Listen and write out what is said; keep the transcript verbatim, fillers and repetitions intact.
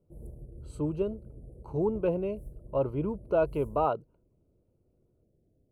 सूजन, खून बहने और विरूपता के बाद